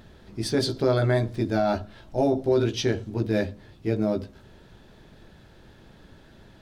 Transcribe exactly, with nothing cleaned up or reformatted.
I sve su to elementi da ovo područje bude jedno od